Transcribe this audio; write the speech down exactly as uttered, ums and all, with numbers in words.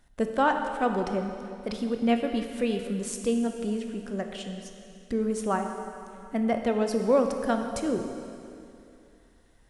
The thought troubled him that he would never be free from the sting of these recollections through his life, and that there was a world to come too.